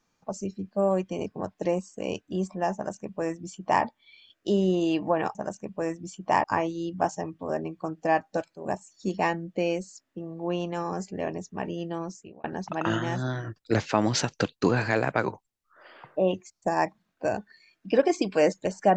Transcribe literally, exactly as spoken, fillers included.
Pacífico y tiene como trece islas a las que puedes visitar. Y bueno, a las que puedes visitar, ahí vas a poder encontrar tortugas gigantes, pingüinos, leones marinos, iguanas marinas. Ah, las famosas tortugas Galápagos. Exacto. Y creo que sí puedes pescar